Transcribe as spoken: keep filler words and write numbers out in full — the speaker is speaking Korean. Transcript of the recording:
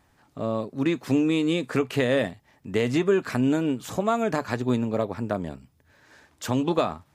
어, 우리 국민이 그렇게 내 집을 갖는 소망을 다 가지고 있는 거라고 한다면 정부가